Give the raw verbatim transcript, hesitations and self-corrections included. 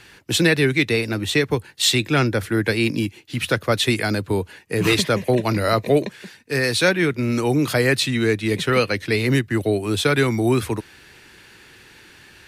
Men sådan er det jo ikke i dag, når vi ser på singlerne, der flytter ind i hipsterkvartererne på øh, Vesterbro og Nørrebro. Øh, så er det jo den unge kreative direktør af reklamebyrået, så er det jo modefoto.